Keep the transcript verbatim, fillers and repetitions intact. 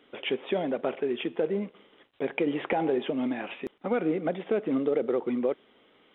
l'accezione da parte dei cittadini perché gli scandali sono emersi. Ma guardi, i magistrati non dovrebbero coinvolgere